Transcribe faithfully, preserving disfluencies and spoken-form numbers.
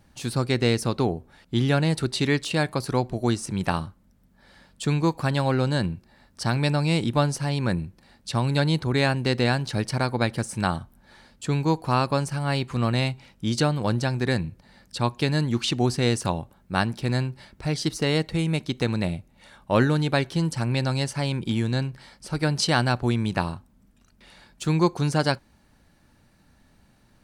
주석에 대해서도 일련의 조치를 취할 것으로 보고 있습니다. 중국 관영 언론은 장매넝의 이번 사임은 정년이 도래한 데 대한 절차라고 밝혔으나 중국 과학원 상하이 분원의 이전 원장들은 적게는 육십오 세에서 많게는 팔십 세에 퇴임했기 때문에 언론이 밝힌 장매넝의 사임 이유는 석연치 않아 보입니다. 중국 군사작